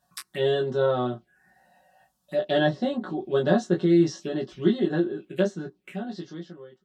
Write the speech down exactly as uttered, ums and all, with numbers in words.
And uh, and I think when that's the case, then it's really that, that's the kind of situation where it